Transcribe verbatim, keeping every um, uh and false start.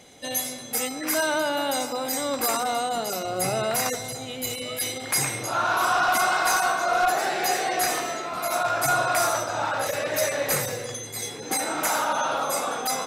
वृंदावनवासी